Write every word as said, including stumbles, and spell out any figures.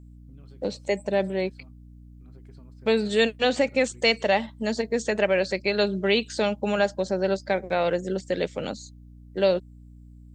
No sé qué Los es Tetra Brick. son. No sé qué son los Pues yo tetra, no sé qué tetra es bricks. Tetra, no sé qué es Tetra, pero sé que los bricks son como las cosas de los cargadores de los teléfonos. Los